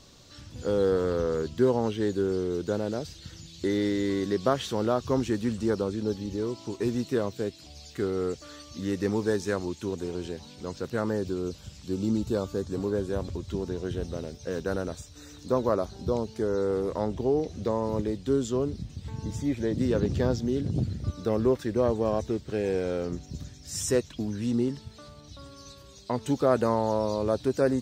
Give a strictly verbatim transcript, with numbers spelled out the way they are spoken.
euh, deux rangées d'ananas. Et les bâches sont là, comme j'ai dû le dire dans une autre vidéo, pour éviter en fait qu'il y ait des mauvaises herbes autour des rejets. Donc ça permet de, de limiter en fait les mauvaises herbes autour des rejets d'ananas. Euh, Donc voilà, donc euh, en gros, dans les deux zones, ici je l'ai dit, il y avait quinze mille, dans l'autre il doit y avoir à peu près euh, sept ou huit mille. En tout cas, dans la totalité